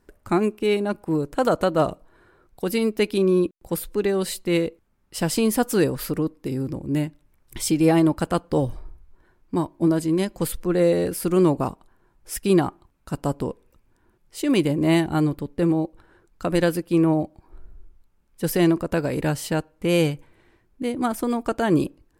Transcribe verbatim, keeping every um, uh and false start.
関係なく、ただただ個人的にコスプレをして写真撮影をするっていうのをね、知り合いの方と、まあ同じね、コスプレするのが好きな方と、趣味でね、あのとってもカメラ好きの女性の方がいらっしゃって、で、まあその方に